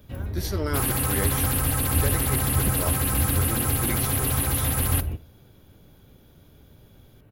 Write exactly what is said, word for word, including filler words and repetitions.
This allowed the creation of dedicated departments within the police forces.